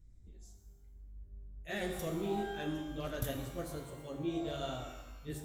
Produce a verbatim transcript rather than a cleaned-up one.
Yes. And for me, I'm not a Chinese person, so for me the